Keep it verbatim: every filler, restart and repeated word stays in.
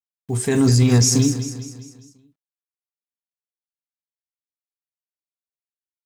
o fenozinho assim.